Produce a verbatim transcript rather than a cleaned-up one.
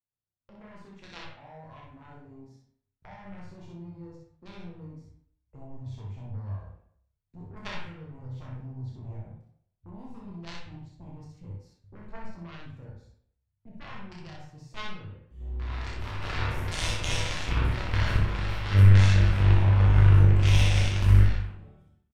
I'm gonna also check out all of my links, all my social medias, all the links in the description below. But without further ado, let's jump into this video. When you think of NetBeep's biggest hits, what comes to mind first? You probably guessed December.